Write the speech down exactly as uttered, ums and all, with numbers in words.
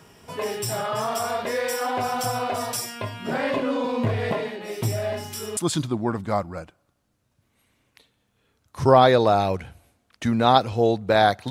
Listen to the word of God read. Cry aloud. Do not hold back.